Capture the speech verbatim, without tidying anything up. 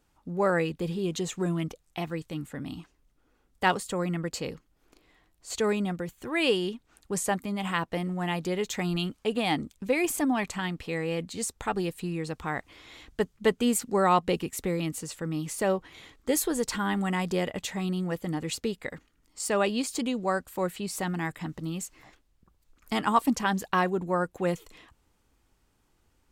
worried that he had just ruined everything for me. That was story number two. Story number three was something that happened when I did a training. Again, very similar time period, just probably a few years apart. But but these were all big experiences for me. So this was a time when I did a training with another speaker. So I used to do work for a few seminar companies, and oftentimes I would work with